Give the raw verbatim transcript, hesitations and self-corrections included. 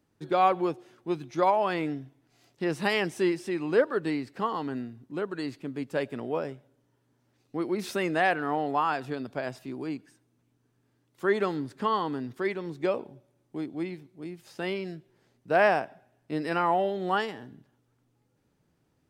God with withdrawing his hand. See, see, liberties come and liberties can be taken away. We, we've seen that in our own lives here in the past few weeks. Freedoms come and freedoms go. We, we've, we've seen that in, in our own land.